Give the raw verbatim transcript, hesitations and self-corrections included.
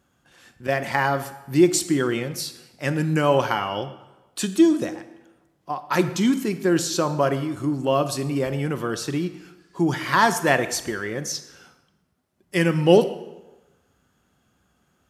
that have the experience and the know-how to do that. Uh, I do think there's somebody who loves Indiana University who has that experience in a multi